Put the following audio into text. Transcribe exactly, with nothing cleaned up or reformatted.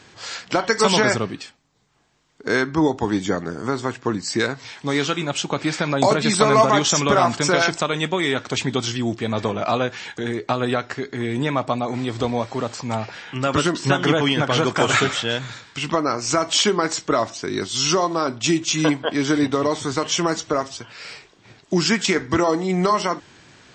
Dlatego, Co że... mogę zrobić? Było powiedziane, wezwać policję. No jeżeli na przykład jestem na imprezie z panem Dariuszem Lorantym, to ja się wcale nie boję, jak ktoś mi do drzwi łupie na dole, ale, ale jak nie ma pana u mnie w domu akurat na Nawet proszę, na, grę, nie na pan go poszczyć, nie? Proszę pana, zatrzymać sprawcę. Jest żona, dzieci, jeżeli dorosłe, zatrzymać sprawcę. Użycie broni, noża